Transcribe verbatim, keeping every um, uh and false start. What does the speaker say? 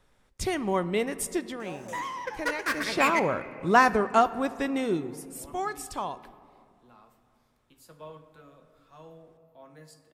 Ten more minutes to dream. Connect the shower. Lather up with the news. Sports talk. Love. It's about uh, how honest